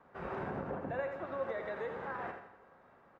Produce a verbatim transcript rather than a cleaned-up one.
तेरा एक्सपोज हो गया क्या? देख